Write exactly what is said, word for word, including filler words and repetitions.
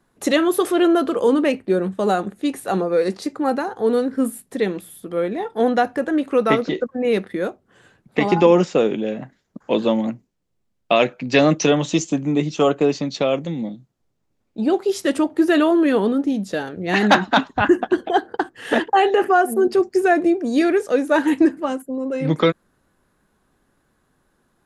Tiramisu fırında dur onu bekliyorum falan. Fix ama böyle çıkmadan onun hız tiramisu böyle. on dakikada mikrodalgada Peki ne yapıyor peki falan. doğru söyle o zaman. Ar canın tiramisu istediğinde hiç o arkadaşını çağırdın mı? Yok işte çok güzel olmuyor onu diyeceğim. Yani her defasında çok güzel deyip yiyoruz. O yüzden her defasında da Bu yapıyorum.